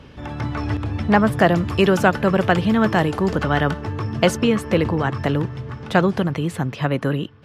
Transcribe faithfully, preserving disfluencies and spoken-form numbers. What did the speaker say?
నమస్కారం. ఈరోజు అక్టోబర్ పదిహేనవ తారీఖు బుధవారం. ఎస్బీఎస్ తెలుగు వార్తలు చదువుతున్నది సంధ్యావేదూరి.